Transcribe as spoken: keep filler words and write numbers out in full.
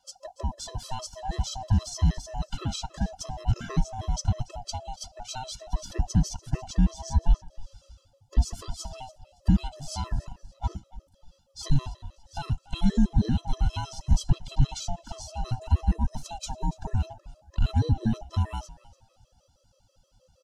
the books and fascination pursues and the crucial continuing reasonings that continue to produce the fantastic franchises of it. There's effectively great zero. So, so, I don't mind that it is in speculation because, you know, I don't know what the future will bring, but I don't mind that it